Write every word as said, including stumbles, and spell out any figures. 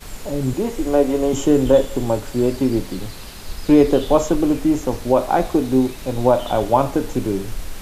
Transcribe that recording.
And this imagination led to my creativity, created possibilities of what I could do and what I wanted to do.